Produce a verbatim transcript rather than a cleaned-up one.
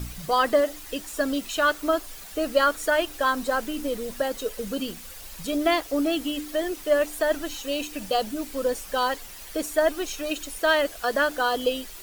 border इक समीक्षात्मक ते व्यावसायिक कामयाबी दे रूपै च उब्भरी, जि'न्नै उ'नें गी फिल्मफेयर सर्वश्रेश्ठ डेब्यू पुरस्कार ते सर्वश्रेश्ठ सहायक अदाकार लेई